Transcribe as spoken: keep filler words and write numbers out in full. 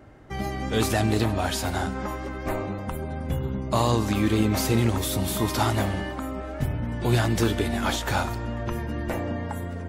Özlemlerim var sana. Al yüreğim senin olsun sultanım. Uyandır beni aşka.